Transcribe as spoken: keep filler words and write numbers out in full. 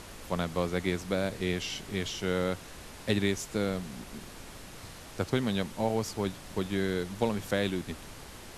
van ebbe az egészbe, és, és egyrészt, tehát hogy mondjam, ahhoz, hogy, hogy valami fejlődni